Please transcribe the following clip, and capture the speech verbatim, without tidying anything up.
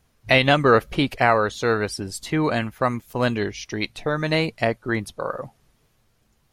A number of peak hour services to and from Flinders Street terminate at Greensboro.